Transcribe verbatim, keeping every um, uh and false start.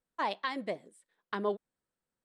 Hi, I'm Biz. I'm a